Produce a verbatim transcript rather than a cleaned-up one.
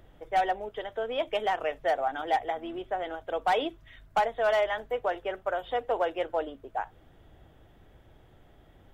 que se habla mucho en estos días, que es la reserva, ¿no? La, las divisas de nuestro país para llevar adelante cualquier proyecto o cualquier política.